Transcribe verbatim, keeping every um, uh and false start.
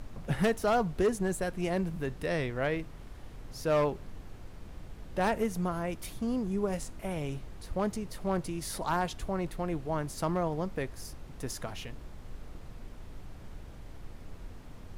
It's a business at the end of the day, right? So that is my Team U S A twenty twenty slash twenty twenty-one Summer Olympics discussion.